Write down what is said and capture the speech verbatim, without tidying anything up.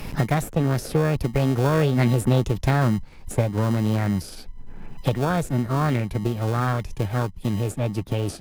Augustine was sure to bring glory on his native town, said Romanianus. It was an honor to be allowed to help in his education.